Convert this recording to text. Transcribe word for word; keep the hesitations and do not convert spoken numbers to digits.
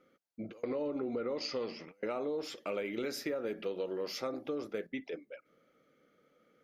Donó numerosos regalos a la iglesia de Todos los Santos de Wittenberg.